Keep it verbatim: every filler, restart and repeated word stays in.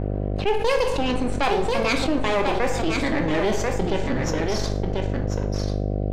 Through field experience and studies, the National Biodiversity Center noticed the differences.